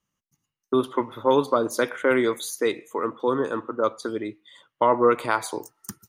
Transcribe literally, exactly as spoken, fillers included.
It was proposed by the Secretary of State for Employment and Productivity, Barbara Castle.